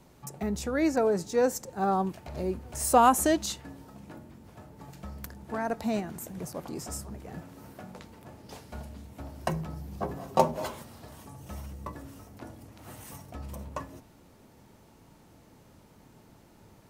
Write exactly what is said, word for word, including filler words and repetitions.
And chorizo is just um, a sausage. We're out of pans. I guess we'll have to use this one again.